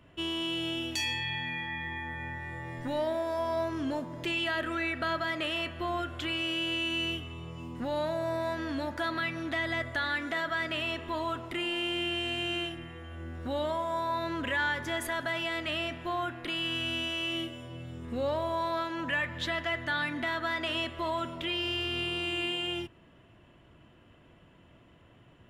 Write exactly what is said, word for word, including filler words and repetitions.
ஓம் முக்தி அருள்பவனே போற்றி. ஓம் முகமண்டல தாண்டவனே போற்றி. ஓம் ராஜசபயனே போற்றி. ஓம் ரட்சக தாண்டவனே போற்றி.